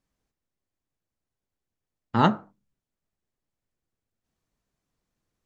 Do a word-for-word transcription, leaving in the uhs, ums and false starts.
ها؟